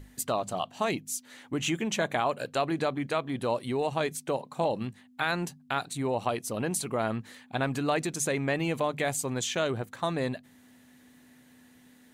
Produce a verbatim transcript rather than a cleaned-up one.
Startup Heights, which you can check out at w w w dot your heights dot com and at Your Heights on Instagram. And I'm delighted to say many of our guests on this show have come in